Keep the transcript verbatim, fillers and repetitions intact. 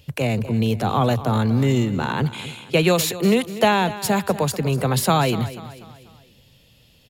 kun niitä aletaan myymään. Ja jos nyt tämä sähköposti, minkä mä sain,